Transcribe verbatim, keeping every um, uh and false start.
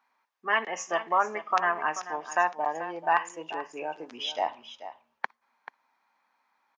من استقبال می‌کنم از فرصت برای بحث جزئیات بیشتر.